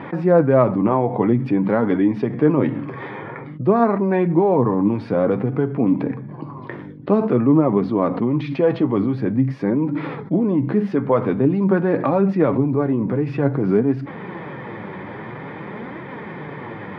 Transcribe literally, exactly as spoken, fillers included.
ocazia de a aduna o colecție întreagă de insecte noi. Doar Negoro nu se arătă pe punte. Toată lumea văzu atunci ceea ce văzuse Dick Sand, unii cât se poate de limpede, alții având doar impresia că zăresc